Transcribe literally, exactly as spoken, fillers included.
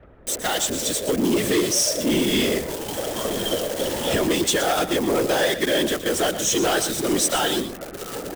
Os caixas disponíveis e realmente a demanda é grande, apesar dos ginásios não estarem